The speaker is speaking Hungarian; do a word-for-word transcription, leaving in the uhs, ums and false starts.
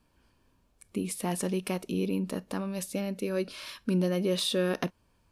tíz százalékát érintettem, ami azt jelenti, hogy minden egyes